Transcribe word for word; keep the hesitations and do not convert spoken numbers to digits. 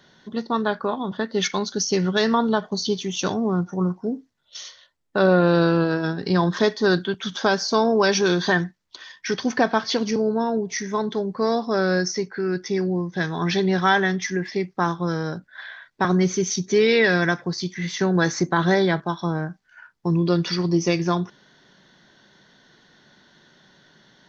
Complètement d'accord, en fait, et je pense que c'est vraiment de la prostitution, euh, pour le coup. Euh, et en fait, de toute façon, ouais, je, enfin, je trouve qu'à partir du moment où tu vends ton corps, euh, c'est que t'es, au- enfin, en général, hein, tu le fais par, euh, par nécessité. Euh, la prostitution, bah, c'est pareil, à part, euh, on nous donne toujours des exemples